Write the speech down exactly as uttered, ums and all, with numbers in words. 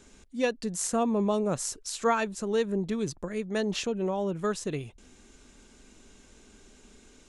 Yet did some among us strive to live and do as brave men should in all adversity.